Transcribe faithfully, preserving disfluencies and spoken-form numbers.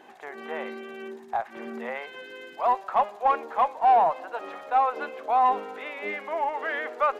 after day after day. Well, come one, come all to the two thousand twelve B-Movie Festival.